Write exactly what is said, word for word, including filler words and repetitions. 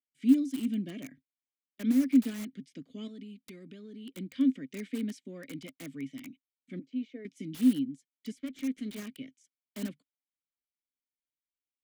feels even better. American Giant puts the quality, durability, and comfort they're famous for into everything, from t-shirts and jeans to sweatshirts and jackets, and of